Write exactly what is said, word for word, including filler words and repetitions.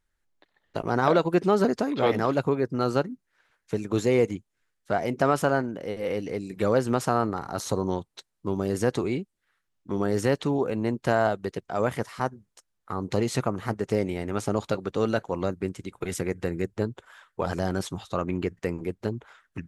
طب انا هقول لك وجهة نظري، طيب يعني اتفضل. هقول لك وجهة نظري في الجزئية دي. فانت مثلا ال- الجواز مثلا على الصالونات مميزاته ايه؟ مميزاته ان انت بتبقى واخد حد عن طريق ثقة من حد تاني. يعني مثلا اختك بتقول لك والله البنت دي كويسة جدا جدا، واهلها ناس محترمين جدا جدا،